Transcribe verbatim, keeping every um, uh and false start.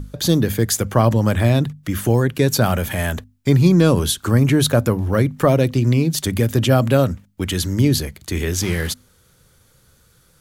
steps in to fix the problem at hand before it gets out of hand. And he knows Grainger's got the right product he needs to get the job done, which is music to his ears.